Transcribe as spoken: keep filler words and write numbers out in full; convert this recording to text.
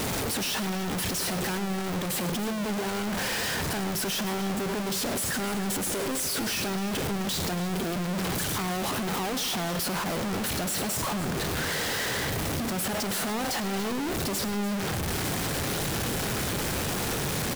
zu schauen auf das vergangene oder vergehende Jahr, ähm, zu schauen, wo bin ich jetzt gerade, was ist der Ist-Zustand und dann eben auch eine Ausschau zu halten auf das, was kommt. Das hat den Vorteil, dass man